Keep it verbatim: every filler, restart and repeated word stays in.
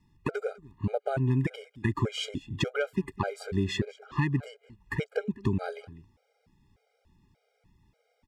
ꯑꯗꯨꯒ ꯃꯄꯥꯟꯂꯣꯝꯗꯒꯤ ꯑꯩꯈꯣꯏꯁꯤ geographic isolation ꯍꯥꯏꯕꯗꯤ ꯈꯤꯇꯪ ꯇꯣꯉꯥꯜꯂꯤ꯫